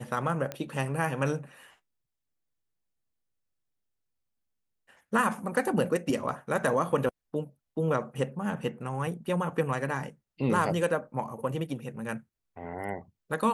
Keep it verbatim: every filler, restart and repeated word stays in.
สามารถแบบพลิกแพลงได้มันลาบมันก็จะเหมือนก๋วยเตี๋ยวอะแล้วแต่ว่าคนจะปรุงปรุงแบบเผ็ดมากเผ็ดน้อยเปรี้ยวมากเปรี้ยวน้อยก็ได้ลาบอืมครับนี่ก็จะเหมาะกับคนที่ไม่กินเผ็ดเหมือนกันอ่าแล้วก็